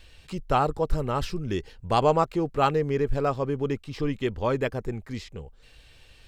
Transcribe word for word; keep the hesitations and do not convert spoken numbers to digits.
কি তার কথা না শুনলে বাবা মাকেও প্রাণে মেরে ফেলা হবে বলে কিশোরীকে ভয় দেখাতেন কৃষ্ণ